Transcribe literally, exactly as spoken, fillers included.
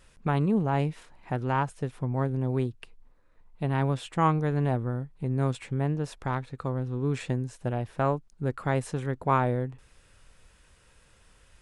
My new life had lasted for more than a week, and I was stronger than ever in those tremendous practical resolutions that I felt the crisis required.